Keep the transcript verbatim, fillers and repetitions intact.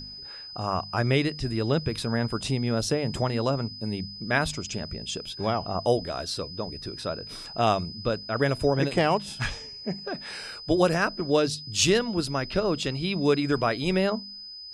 Uh, I made it to the Olympics and ran for Team U S A in twenty eleven in the Masters Championships. Wow. Uh, old guys, so don't get too excited. Um, but I ran a four-minute. It counts. But what happened was Jim was my coach, and he would either by email